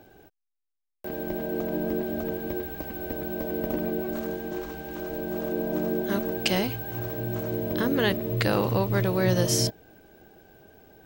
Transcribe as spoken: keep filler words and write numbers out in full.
Okay. I'm gonna go over to where this